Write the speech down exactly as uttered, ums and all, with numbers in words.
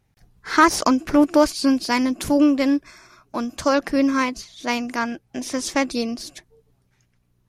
Hass und Blutdurst sind seine Tugenden und Tollkühnheit sein ganzes Verdienst.